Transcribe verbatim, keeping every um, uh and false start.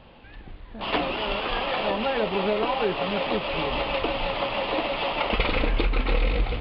Ormai la preservavo e sono tutto.